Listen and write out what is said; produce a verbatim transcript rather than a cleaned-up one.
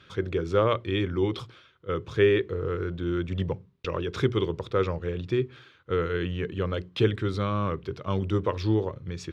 près de Gaza et l'autre euh, près euh, de, du Liban. Genre, il y a très peu de reportages en réalité. Euh, il y, y en a quelques-uns, peut-être un ou deux par jour, mais c'est